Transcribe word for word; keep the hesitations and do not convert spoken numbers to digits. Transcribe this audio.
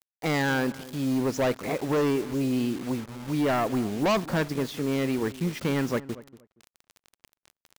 and he was like, hey, we we we we uh we love Cards Against Humanity. We're huge fans. Like, we,